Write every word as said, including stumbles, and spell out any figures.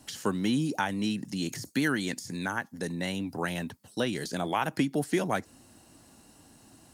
For me, I need the experience, not the name brand players. And a lot of people feel like